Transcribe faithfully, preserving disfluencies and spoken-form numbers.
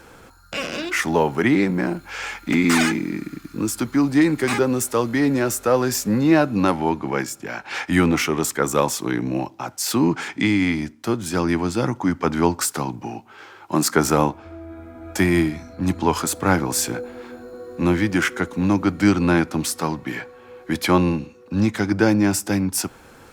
Шло время, и наступил день, когда на столбе не осталось ни одного гвоздя. Юноша рассказал своему отцу, и тот взял его за руку и подвел к столбу. Он сказал: «Ты неплохо справился, но видишь, как много дыр на этом столбе, ведь он никогда не останется